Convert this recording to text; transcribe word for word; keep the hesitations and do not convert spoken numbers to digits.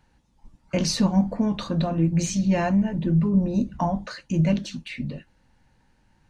Elle se rencontre dans le xian de Bomi entre et d'altitude.